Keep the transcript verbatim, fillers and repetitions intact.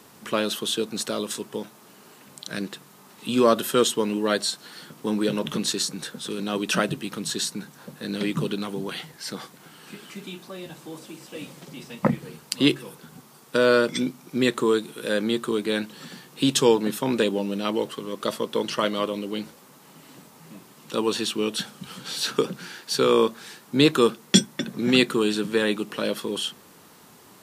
players for certain style of football. And you are the first one who writes when we are not consistent. So now we try to be consistent, and now you go another way. So could, could he play in a four three three? Do you think? He, uh, Mirko, uh, Mirko again. He told me from day one when I worked for Gafford, don't try me out on the wing. That was his words. so, so Mirko, Mirko is a very good player for us.